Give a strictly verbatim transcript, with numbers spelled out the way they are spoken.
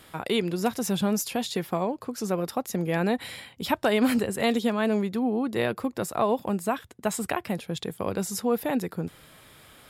Ja, eben, du sagtest ja schon, es ist Trash-T V, guckst es aber trotzdem gerne. Ich habe da jemanden, der ist ähnlicher Meinung wie du, der guckt das auch und sagt, das ist gar kein Trash-T V, das ist hohe Fernsehkunst.